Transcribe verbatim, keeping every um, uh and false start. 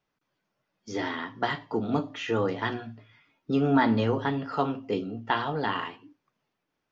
Dạ bác cũng mất rồi anh, nhưng mà nếu anh không tỉnh táo lại